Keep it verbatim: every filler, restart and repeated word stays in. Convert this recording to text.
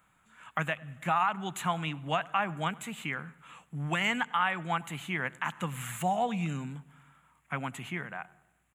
are that God will tell me what I want to hear, when I want to hear it, at the volume I want to hear it at.